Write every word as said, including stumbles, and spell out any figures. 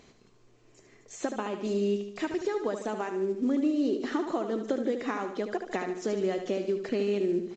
สบายดีข้าพเจ้าบัวสวรรค์มื้อนี้เฮาขอเริ่มต้นด้วยข่าวเกี่ยวกับการช่วยเหลือแก่ยูเครน